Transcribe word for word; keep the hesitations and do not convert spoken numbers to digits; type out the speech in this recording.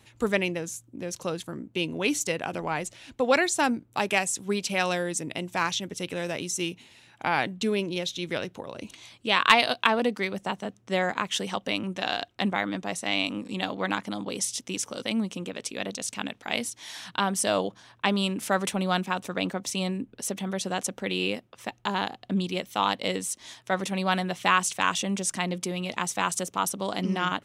preventing those those clothes from being wasted otherwise. But what are some, I guess, retailers and, and fashion in particular that you see uh, doing E S G really poorly? Yeah, I I would agree with that, that they're actually helping the environment by saying, you know, we're not going to waste these clothing. We can give it to you at a discounted price. Um, so, I mean, Forever twenty-one filed for bankruptcy in September, so that's a pretty uh, immediate thought is Forever twenty-one and the fast fashion, just kind of doing it as fast as possible and mm-hmm. not